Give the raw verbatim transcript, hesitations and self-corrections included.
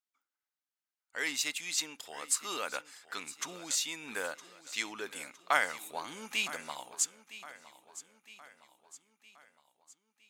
而一些居心叵测的更诛心的丢了顶二皇帝的帽子。